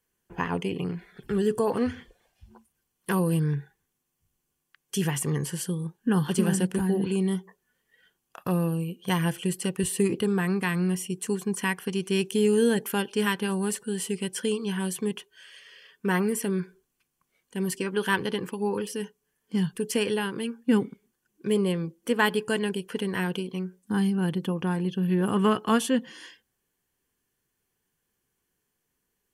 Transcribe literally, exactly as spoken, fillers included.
på afdelingen ude i gården. Og øhm, de var simpelthen så søde. Nå, og de var så beroligende. Og jeg har haft lyst til at besøge dem mange gange og sige tusind tak, fordi det er givet, at folk de har det overskud i psykiatrien. Jeg har også mødt mange, som der måske er blevet ramt af den forrådelse, ja. Du taler om, ikke? Jo. Men øhm, det var det godt nok ikke på den afdeling. Nej, var det dog dejligt at høre. Og hvor også